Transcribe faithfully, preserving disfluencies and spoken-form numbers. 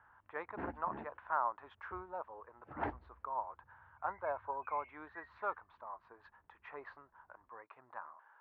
Jacob had not yet found his true level in the presence of God, and therefore God uses circumstances to chasten and break him down.